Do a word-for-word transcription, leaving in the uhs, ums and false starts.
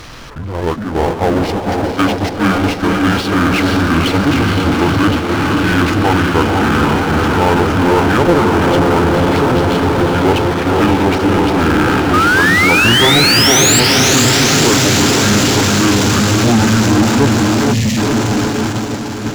Nada, que va, a vosotros, porque estos pedidos que hacéis eh, son muy interesantes, son importantes y es fundamental que a la ciudadanía para que se hagan cosas, estas iniciativas en otras zonas de nuestra isla. Cuéntanos un poco más de esta iniciativa de convertir esta nivel de pueblo libre de plástico.